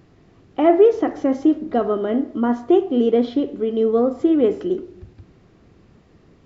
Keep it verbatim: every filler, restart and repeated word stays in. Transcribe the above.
every successive government must take leadership renewal seriously